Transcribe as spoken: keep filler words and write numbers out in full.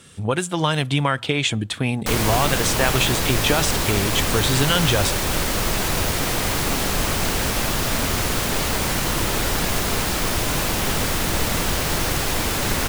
What is the line of demarcation between a law that establishes a just age versus an unjust?